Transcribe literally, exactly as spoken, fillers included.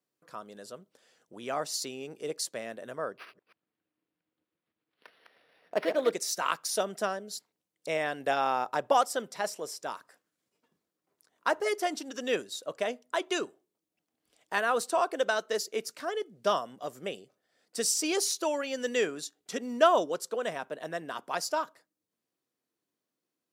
communism, we are seeing it expand and emerge. I take a look at stocks sometimes, and uh, I bought some Tesla stock. I pay attention to the news, okay? I do. And I was talking about this. It's kind of dumb of me to see a story in the news, to know what's going to happen, and then not buy stock.